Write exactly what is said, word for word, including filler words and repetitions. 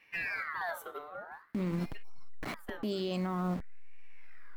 Mm. Sì, no.